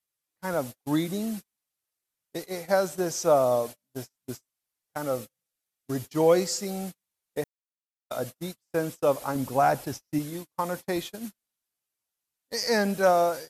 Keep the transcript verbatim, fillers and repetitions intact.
kind of greeting. It, it has this, uh, this this kind of rejoicing. It has a deep sense of "I'm glad to see you" connotation. And uh,